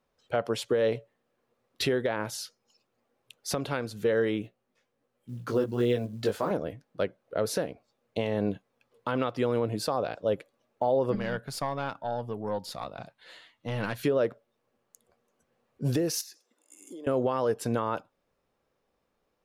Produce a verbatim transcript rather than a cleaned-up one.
pepper spray, tear gas, sometimes very glibly and defiantly, like I was saying. And I'm not the only one who saw that. Like all of America mm-hmm. saw that. All of the world saw that. And I feel like this, you know, while it's not